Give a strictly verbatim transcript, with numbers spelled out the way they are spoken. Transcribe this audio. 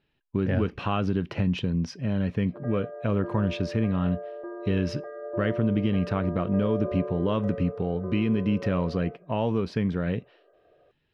with, yeah. with positive tensions. And I think what Elder Cornish is hitting on is right from the beginning, talking about know the people, love the people, be in the details, like all those things, right?